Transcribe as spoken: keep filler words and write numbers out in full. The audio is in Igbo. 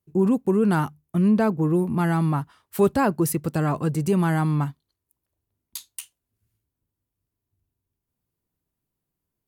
urukpuru na ndagwurugwu mara mma. Foto a gosipụtara ọdịdị mara mma.